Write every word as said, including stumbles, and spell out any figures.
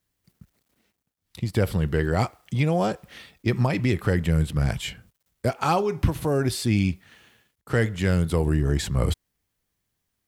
He's definitely bigger. I, you know what? It might be a Craig Jones match. I would prefer to see Craig Jones over Yuri Simões.